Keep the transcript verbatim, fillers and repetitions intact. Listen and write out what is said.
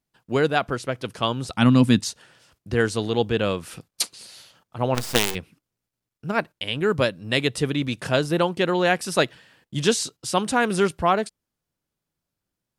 where that perspective comes, I don't know if it's there's a little bit of, I don't want to say not anger, but negativity because they don't get early access. Like you just, sometimes there's products